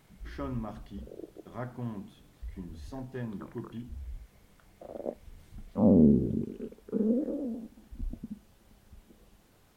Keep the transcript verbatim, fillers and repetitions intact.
Sean Marquis raconte qu'une centaine de copies